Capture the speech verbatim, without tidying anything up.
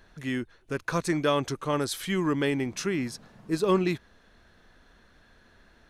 argue that cutting down Turkana's few remaining trees is only